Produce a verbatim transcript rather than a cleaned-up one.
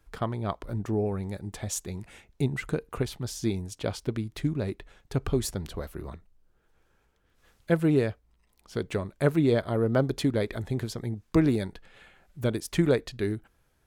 coming up and drawing and testing intricate Christmas scenes just to be too late to post them to everyone. Every year, said John, every year I remember too late and think of something brilliant that it's too late to do,